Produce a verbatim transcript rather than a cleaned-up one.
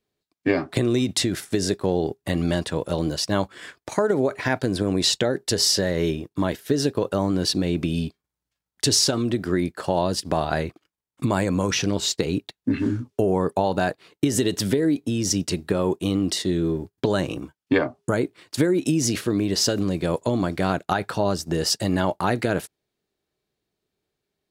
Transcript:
yeah. can lead to physical and mental illness. Now, part of what happens when we start to say my physical illness may be to some degree caused by my emotional state mm-hmm. or all that is that it's very easy to go into blame. Yeah. Right? It's very easy for me to suddenly go, oh my God, I caused this. And now I've got to